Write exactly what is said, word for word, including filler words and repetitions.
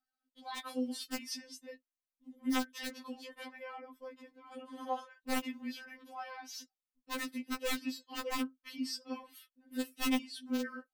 black hole spaces that weird tentacles are coming out of, like in, I don't know, like in Wizarding Class. But I think that there's this other piece of the phase where